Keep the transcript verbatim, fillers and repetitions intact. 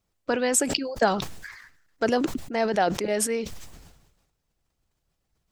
पर वैसा क्यों था? मतलब मैं बताती हूँ ऐसे।